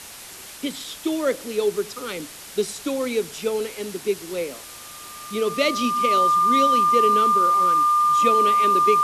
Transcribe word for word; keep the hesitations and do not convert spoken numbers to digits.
historically over time, the story of Jonah and the big whale. You know, VeggieTales really did a number on Jonah and the big